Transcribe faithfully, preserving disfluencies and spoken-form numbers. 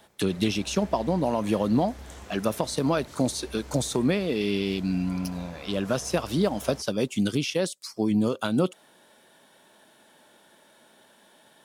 de, d'éjection pardon, dans l'environnement, elle va forcément être cons- consommée et, et elle va servir, en fait, ça va être une richesse pour une, un autre